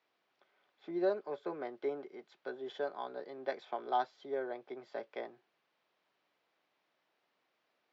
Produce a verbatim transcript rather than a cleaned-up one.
Sweden also maintained its position on the index from last year, ranking second.